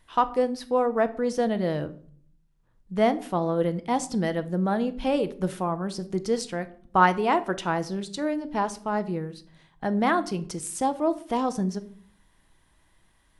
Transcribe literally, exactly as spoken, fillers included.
Hopkins for a representative. Then followed an estimate of the money paid the farmers of the district by the advertisers during the past five years, amounting to several thousands of